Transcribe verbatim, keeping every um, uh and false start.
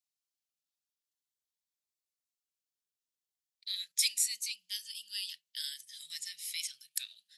呃，近是近，但是因为呃合欢山非常的高，